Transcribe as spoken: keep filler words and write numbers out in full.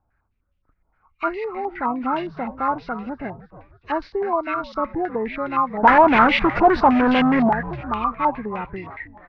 અહીં હું શાંઘાઈ સહકાર સંગઠન એસસીઓના સભ્ય દેશોના વડાઓના શિખર સંમેલનની બેઠકમાં હાજરી આપીશ.